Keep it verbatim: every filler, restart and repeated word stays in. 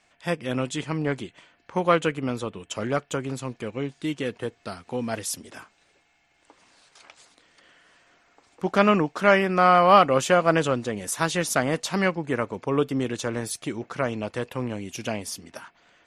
핵 에너지 협력이 포괄적이면서도 전략적인 성격을 띠게 됐다고 말했습니다. 북한은 우크라이나와 러시아 간의 전쟁에 사실상의 참여국이라고 볼로디미르 젤렌스키 우크라이나 대통령이 주장했습니다.